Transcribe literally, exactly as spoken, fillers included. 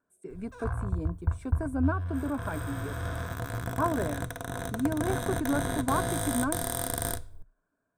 від пацієнтів, що це занадто дорога дієта. Але її легко підлаштувати під наш